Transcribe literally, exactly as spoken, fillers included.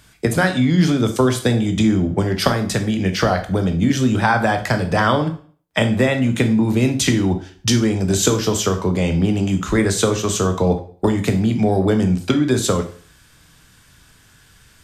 It's not usually the first thing you do when you're trying to meet and attract women. Usually you have that kind of down, and then you can move into doing the social circle game, meaning you create a social circle where you can meet more women through this social